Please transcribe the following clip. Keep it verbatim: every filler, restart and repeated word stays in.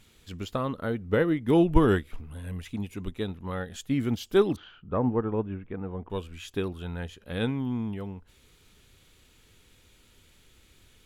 Ze bestaan uit Barry Goldberg, eh, misschien niet zo bekend, maar Stephen Stills. Dan worden dat die bekenden van Crosby, Stills en Nash en Young.